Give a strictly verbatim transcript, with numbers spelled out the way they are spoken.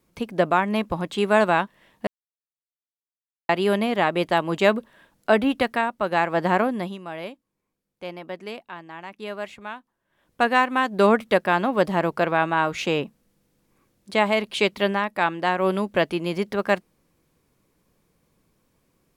આર્થિક દબાણને પહોંચી વળવા કર્મચારીઓને રાબેતા મુજબ અઢી ટકા પગાર વધારો નહીં મળે, તેને બદલે આ નાણાકીય વર્ષમાં પગારમાં દોઢ ટકાનો વધારો કરવામાં આવશે. જાહેર ક્ષેત્રના કામદારોનું પ્રતિનિધિત્વ કરતા